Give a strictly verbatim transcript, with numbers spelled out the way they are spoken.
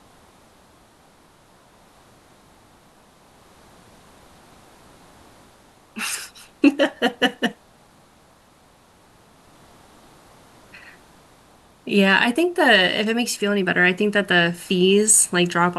Yeah, I think that if it makes you feel any better, I think that the fees like drop